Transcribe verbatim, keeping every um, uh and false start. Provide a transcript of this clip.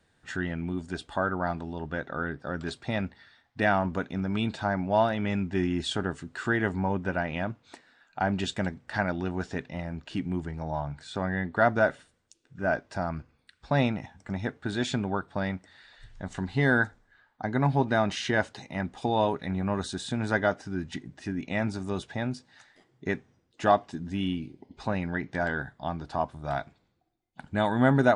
and move this part around a little bit, or, or this pin down. But in the meantime, while I'm in the sort of creative mode that I am, I'm just going to kind of live with it and keep moving along. So I'm going to grab that that um, plane, I'm going to hit position the work plane, and from here I'm going to hold down shift and pull out, and you'll notice as soon as I got to the to the ends of those pins, it dropped the plane right there on the top of that. Now remember that